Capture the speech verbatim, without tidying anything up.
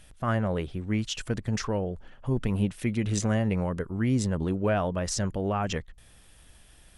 Finally, he reached for the control, hoping he'd figured his landing orbit reasonably well by simple logic.